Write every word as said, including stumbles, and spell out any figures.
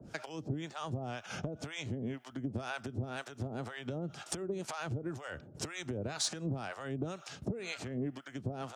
I go three down five, uh, three, five, bit five, bit five. Are you done? thirty-five hundred where? Three bit, asking five. Are you done? Three, five.